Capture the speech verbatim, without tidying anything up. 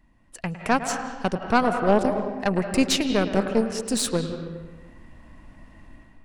And Kat had a pan of water and were teaching their ducklings to swim.